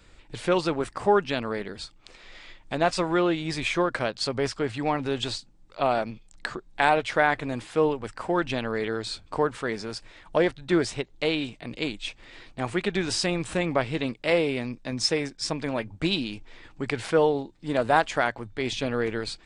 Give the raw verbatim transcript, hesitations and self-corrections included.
It fills it with chord generators. And that's a really easy shortcut. So basically if you wanted to just um, add a track and then fill it with chord generators, chord phrases, all you have to do is hit A and H. Now if we could do the same thing by hitting A and, and say something like B, we could fill, you know, that track with bass generators